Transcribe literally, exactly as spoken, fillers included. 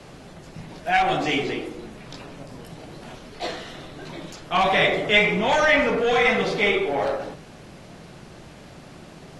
That one's easy. Okay, ignoring the boy and the skateboard.